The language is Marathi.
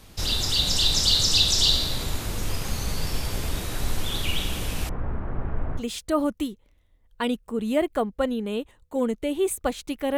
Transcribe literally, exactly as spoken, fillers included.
क्लिष्ट होती आणि कुरिअर कंपनीने कोणतेही स्पष्टीकरण